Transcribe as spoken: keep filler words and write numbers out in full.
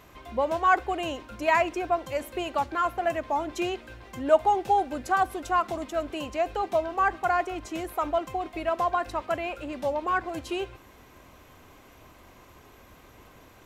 बोमामाड़ को नहीं डीआईजी एवं एसपी घटनास्थल में पहुंची लोकों को बुझा सुझा करुछंती जेतु बोमामाड़ करा जायछि संबलपुर पीरबाबा छकरे एही बोमामाड़ होईछि